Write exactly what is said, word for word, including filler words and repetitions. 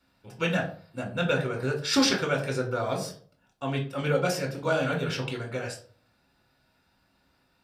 Vagy nem, nem, nem bekövetkezett. Sose következett be az, amit, amiről beszéltünk olyan annyira sok éven keresztül.